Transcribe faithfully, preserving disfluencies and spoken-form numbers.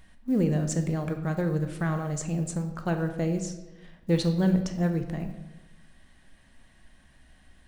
"Really, though," said the elder brother with a frown on his handsome, clever face, "there's a limit to everything."